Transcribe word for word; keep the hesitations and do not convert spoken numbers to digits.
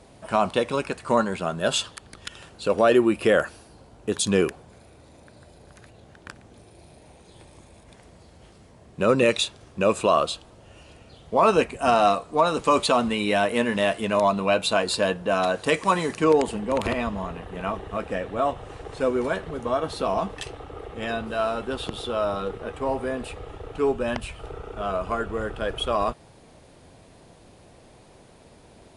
Tom, take a look at the corners on this. So why do we care? It's new. No nicks, no flaws. One of the uh, one of the folks on the uh, internet, you know, on the website said, uh, take one of your tools and go ham on it, you know. Okay, well, so we went and we bought a saw, and uh, this is uh, a twelve inch tool bench uh, hardware type saw.